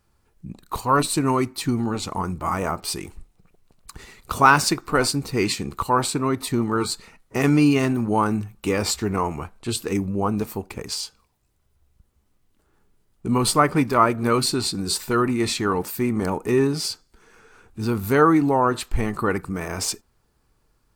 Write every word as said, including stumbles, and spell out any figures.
Carcinoid tumors on biopsy. Classic presentation, carcinoid tumors, M E N one gastrinoma. Just a wonderful case. The most likely diagnosis in this thirty-ish-year-old female is there's a very large pancreatic mass.